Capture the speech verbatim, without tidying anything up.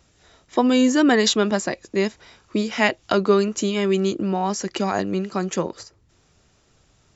from a user management perspective we had a growing team and we need more secure admin controls